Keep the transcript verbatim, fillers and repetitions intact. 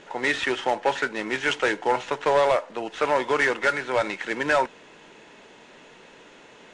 Komisija u svom posljednjem izvještaju konstatovala da u Crnoj Gori organizovani kriminal